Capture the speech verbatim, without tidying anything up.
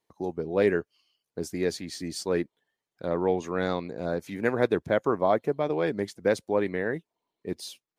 a little bit later as the S E C slate uh, rolls around. Uh, if you've never had their pepper vodka, by the way, it makes the best Bloody Mary. It's